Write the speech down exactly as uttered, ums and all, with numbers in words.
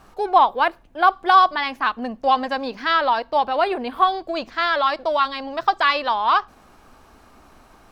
กูบอกว่ารอบๆแมลงสาบหนึ่งตัวมันจะมีอีกห้าร้อยตัวแปลว่าอยู่ในห้องกูอีกห้าร้อยตัวไงมึงไม่เข้าใจหรอ